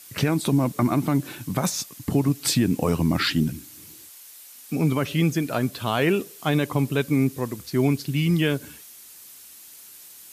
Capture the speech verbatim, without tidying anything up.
Erklär uns doch mal am Anfang, was produzieren eure Maschinen? Unsere Maschinen sind ein Teil einer kompletten Produktionslinie.